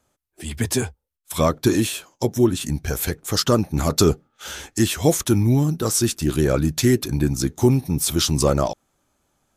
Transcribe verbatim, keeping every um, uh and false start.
»Wie bitte?« fragte ich, obwohl ich ihn perfekt verstanden hatte. Ich hoffte nur, dass sich die Realität in den Sekunden zwischen seiner